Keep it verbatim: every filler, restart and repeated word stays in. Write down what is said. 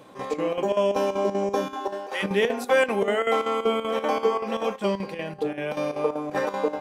trouble in this vain world no tongue can tell.